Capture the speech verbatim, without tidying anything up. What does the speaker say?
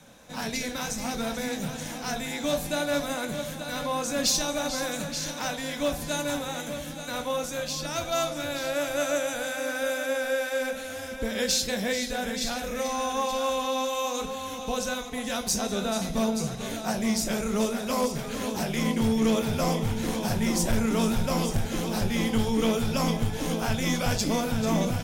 علی مذهبمه، علی گفتن من نماز شبمه، علی گفتن من نماز شبمه. به عشق حیدر کرار بازم میگم صد و ده بار علی سر الله، علی نور الله، علی سر الله، علی نور الله، علی وجه الله.